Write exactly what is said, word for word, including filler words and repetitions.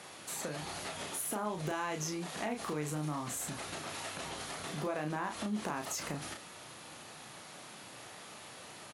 Saudade é coisa nossa. Guaraná Antártica.